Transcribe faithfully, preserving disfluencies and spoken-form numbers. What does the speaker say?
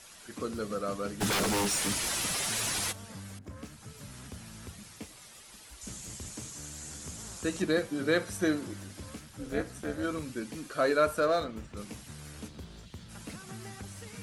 Piko'yla beraber gidiyorsun. Peki rap, rap, sev rap seviyorum dedin. Kayra sever misin?